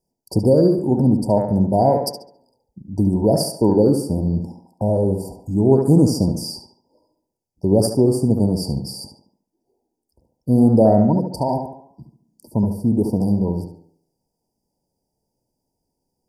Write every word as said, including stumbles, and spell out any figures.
Today, we're going to be talking about the restoration of your innocence. The restoration of innocence. And uh, I want to talk from a few different angles.